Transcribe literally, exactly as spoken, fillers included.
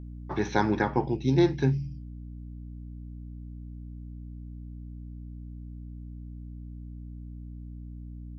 Après, s-a mutat pe continent.